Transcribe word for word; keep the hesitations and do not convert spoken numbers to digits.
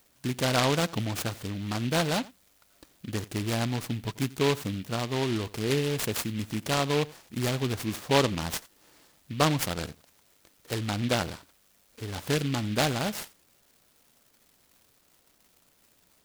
explicar ahora cómo se hace un mandala, del que ya hemos un poquito centrado lo que es, el significado y algo de sus formas. Vamos a ver, el mandala, el hacer mandalas